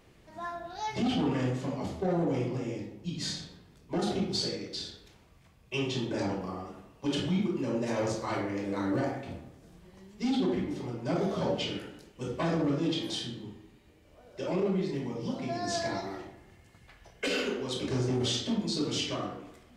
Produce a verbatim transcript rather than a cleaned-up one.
These were men from a faraway land east. Most people say it's ancient Babylon, which we would know now as Iran and Iraq. These were people from another culture with other religions who, the only reason they were looking in the sky was because they were students of astronomy.